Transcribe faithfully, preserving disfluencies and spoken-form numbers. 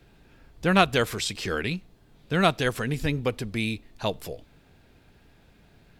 They're not there for security. They're not there for anything but to be helpful.